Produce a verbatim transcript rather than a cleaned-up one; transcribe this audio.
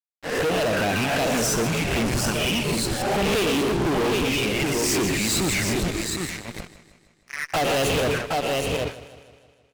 Câmara da Arrecadação de Tributos Atípicos, compelido por objeto de serviços juntos. A véspera, a véspera.